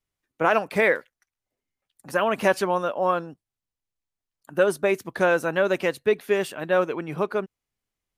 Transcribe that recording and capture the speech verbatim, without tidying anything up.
but I don't care because I want to catch them on the on those baits because I know they catch big fish. I know that when you hook them,